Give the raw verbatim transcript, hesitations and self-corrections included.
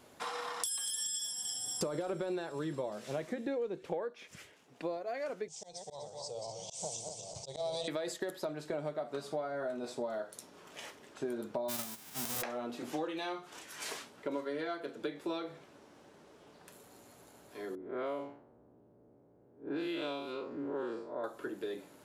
So I gotta bend that rebar, and I could do it with a torch, but I got a big transformer, so I got my mini vice grips. I'm just gonna hook up this wire and this wire to the bottom. I'm around two forty now. Come over here, get the big plug. There we go. These are pretty big.